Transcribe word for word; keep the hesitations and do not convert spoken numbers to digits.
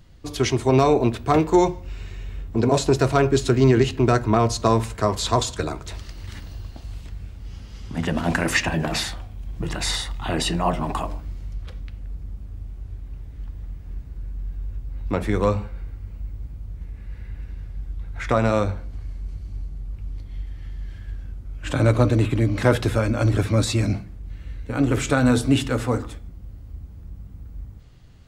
Zwischen Frohnau und Pankow und im Osten ist der Feind bis zur Linie Lichtenberg-Marsdorf-Karlshorst gelangt. Mit dem Angriff Steiners wird das alles in Ordnung kommen. Mein Führer, Steiner... Steiner konnte nicht genügend Kräfte für einen Angriff massieren. Der Angriff Steiner ist nicht erfolgt.